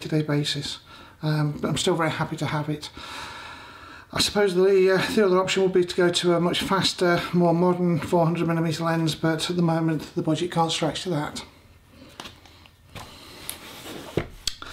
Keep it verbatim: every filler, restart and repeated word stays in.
day basis, um, but I'm still very happy to have it. I suppose the, uh, the other option would be to go to a much faster, more modern four hundred millimeter lens, but at the moment the budget can't stretch to that.